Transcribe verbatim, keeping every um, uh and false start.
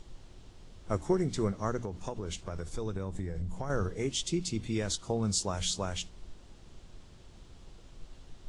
According to an article published by the Philadelphia Inquirer, H T T P S colon slash slash